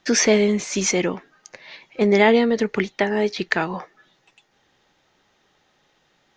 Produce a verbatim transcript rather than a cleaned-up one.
Su sede es en Cicero, en el área metropolitana de Chicago.